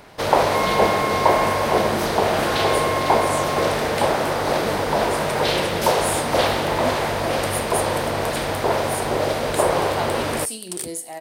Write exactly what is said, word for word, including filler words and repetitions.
See you is at